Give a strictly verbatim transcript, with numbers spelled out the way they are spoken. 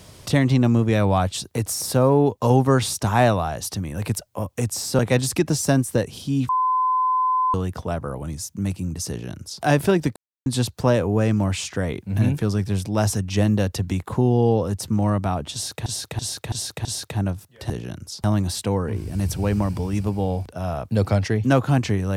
Tarantino movie I watched, it's so over stylized to me. Like it's it's so, like I just get the sense that he really clever when he's making decisions. I feel like the just play it way more straight, mm-hmm. and it feels like there's less agenda to be cool. It's more about just just, just, just, just kind of decisions, telling a story, and it's way more believable. Uh, No Country, No Country, like.